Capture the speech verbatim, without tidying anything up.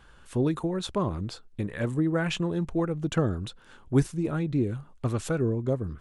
fully corresponds, in every rational import of the terms, with the idea of a federal government.